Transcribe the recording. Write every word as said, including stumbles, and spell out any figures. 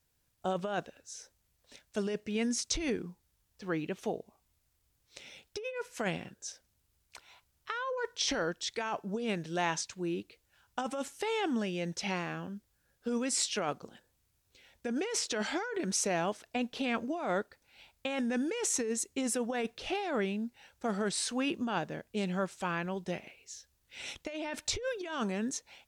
of others. Philippians two, three to four. Dear friends, our church got wind last week of a family in town who is struggling. The mister hurt himself and can't work, and the missus is away caring for her sweet mother in her final days. They have two young'uns,